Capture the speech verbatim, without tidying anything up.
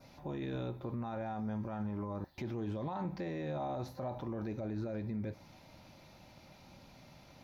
Apoi turnarea membranelor hidroizolante, a straturilor de egalizare din beton.